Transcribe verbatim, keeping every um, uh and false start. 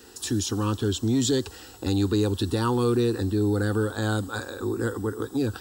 to Sorrento's music, and you'll be able to download it and do whatever, uh, whatever you know.